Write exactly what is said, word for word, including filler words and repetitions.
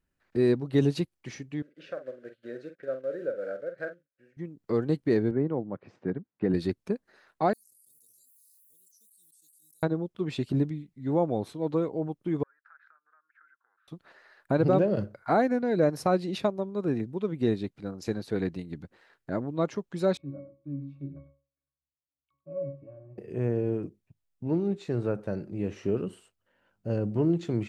e, bu gelecek düşündüğüm iş anlamındaki gelecek planlarıyla beraber hem düzgün örnek bir ebeveyn olmak isterim gelecekte. Aynı hani mutlu bir şekilde bir yuvam olsun. O da o mutlu yuvayı olsun. Hani ben Değil mi? aynen öyle. Hani sadece iş anlamında da değil. Bu da bir gelecek planı senin söylediğin gibi. Ya bunlar çok güzel şeyler. Evet yani. Ee, bunun için zaten yaşıyoruz. Ee, bunun için bir